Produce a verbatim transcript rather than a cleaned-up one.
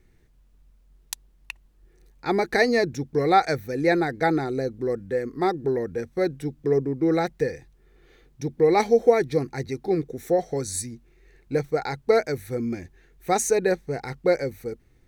Ame kae nye dukplɔla evelia na Ghana le gblɔɖemagblɔɖe ƒe dukplɔɖoɖo la te? Dukplɔla xoxoa John Agyekum Kufuor xɔ zi le ƒe akpe eve me va se ɖe ƒe akpe eve